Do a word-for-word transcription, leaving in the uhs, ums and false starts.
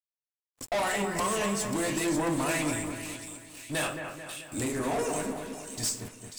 are in mines where they were mining. Now, later on, this